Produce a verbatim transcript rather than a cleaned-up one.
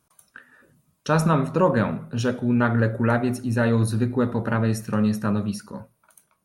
"Czas nam w drogę!" rzekł nagle kulawiec i zajął zwykłe po prawej stronie stanowisko."